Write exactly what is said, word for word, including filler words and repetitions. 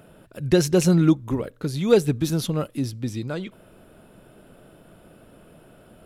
does doesn't look great because you as the business owner is busy. Now you